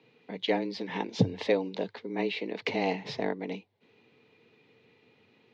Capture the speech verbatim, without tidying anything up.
where Jones and Hanson filmed the cremation of care ceremony.